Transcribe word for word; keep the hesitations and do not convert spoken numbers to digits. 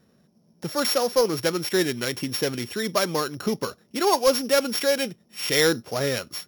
The first cell phone was demonstrated in nineteen seventy-three by Martin Cooper. You know what wasn't demonstrated? Shared plans.